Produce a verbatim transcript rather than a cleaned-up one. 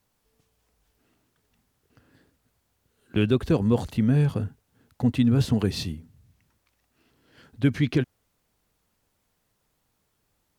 Le docteur Mortimer continua son récit. Depuis quelques